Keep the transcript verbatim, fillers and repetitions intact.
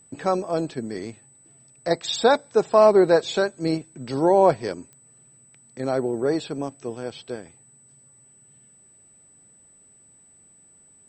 come unto me, except the Father that sent me draw him, and I will raise him up the last day.